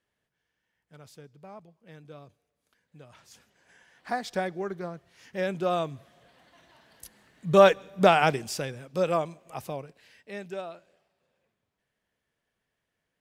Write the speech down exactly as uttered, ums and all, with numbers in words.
And I said, the Bible. And uh, no, hashtag Word of God. And, um, but, but I didn't say that, but um, I thought it. And uh,